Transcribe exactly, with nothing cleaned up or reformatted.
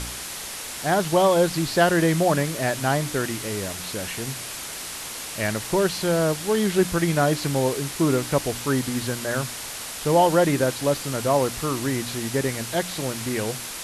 as well as the Saturday morning at nine thirty a m session. And of course, uh, we're usually pretty nice, and we'll include a couple freebies in there. So already that's less than a dollar per read, so you're getting an excellent deal.